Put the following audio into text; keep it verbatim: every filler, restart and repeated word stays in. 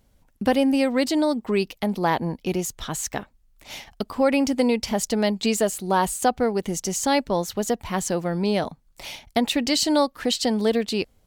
But in the original Greek and Latin, it is Pascha. According to the New Testament, Jesus' Last Supper with his disciples was a Passover meal. And traditional Christian liturgy